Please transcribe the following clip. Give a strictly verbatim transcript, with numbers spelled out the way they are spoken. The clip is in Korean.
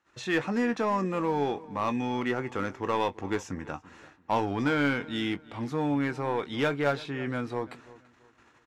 다시 한일전으로 마무리하기 전에 돌아와 보겠습니다. 아, 오늘 이 방송에서 이야기하시면서